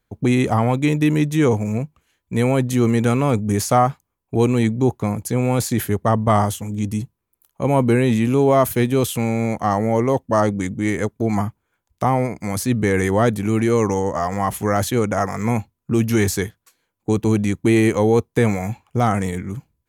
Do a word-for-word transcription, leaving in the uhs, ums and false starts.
pé àwọn géńdé méjì ọ̀hún ni wọ́n jí omidan náà gbé sá wọnú igbó kan tí wọ́n sì fipá bá a sùn gidi. ọmọbìnrin yìí ló wáá fẹjọ́ sun àwọn ọlọ́pàá agbègbè Epoma táwọn sì bẹ̀rẹ̀ ìwádìí lórí ọ̀rọ̀ àwọn afurasí ọ̀daràn náà lójú ẹsẹ̀ kó tóó di pé ọwọ́ tẹ̀ wọ́n láàrin ìlú.